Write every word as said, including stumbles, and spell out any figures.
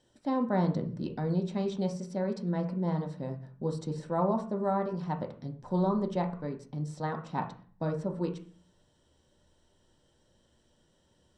Found Brandon. The only change necessary to make a man of her was to throw off the riding habit and pull on the jackboots and slouch hat, both of which